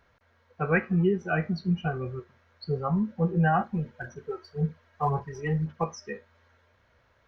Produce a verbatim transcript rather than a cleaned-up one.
Dabei kann jedes Ereignis unscheinbar wirken, zusammen und in der Abhängigkeitssituation traumatisieren sie trotzdem.